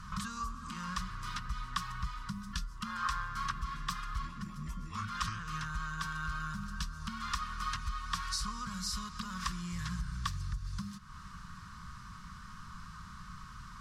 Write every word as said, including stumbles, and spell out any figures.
Todavía